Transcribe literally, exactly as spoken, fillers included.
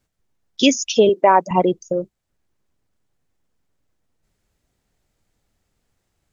किस खेल पे आधारित है?